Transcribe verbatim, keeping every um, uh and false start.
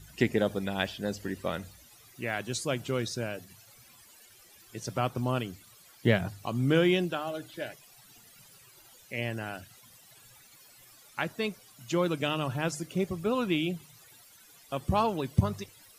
kick it up a notch, and that's pretty fun. Yeah, just like Joy said, it's about the money. Yeah. A million dollar check. And uh, I think Joey Logano has the capability of probably punting